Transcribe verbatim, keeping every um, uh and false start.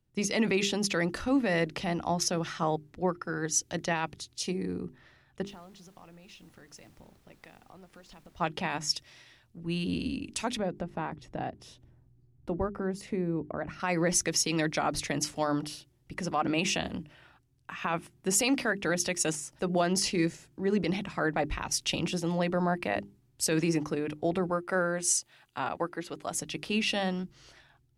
These innovations during COVID can also help workers adapt to the challenges of automation, for example. Like uh, on the first half of the podcast, we talked about the fact that the workers who are at high risk of seeing their jobs transformed because of automation have the same characteristics as the ones who've really been hit hard by past changes in the labor market. So these include older workers, uh, workers with less education,